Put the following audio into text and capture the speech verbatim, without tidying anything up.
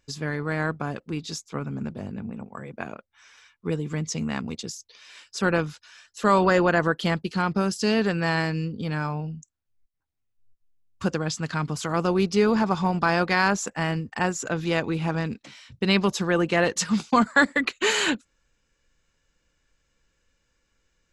is very rare, but we just throw them in the bin and we don't worry about really rinsing them. We just sort of throw away whatever can't be composted and then, you know, put the rest in the composter. Although we do have a home biogas, and as of yet, we haven't been able to really get it to work.